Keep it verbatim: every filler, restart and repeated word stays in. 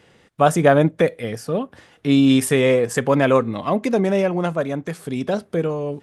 Básicamente eso. Y se, se pone al horno. Aunque también hay algunas variantes fritas, pero